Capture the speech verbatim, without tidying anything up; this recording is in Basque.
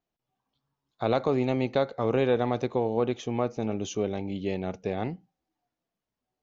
Halako dinamikak aurrera eramateko gogorik sumatzen al duzue langileen artean?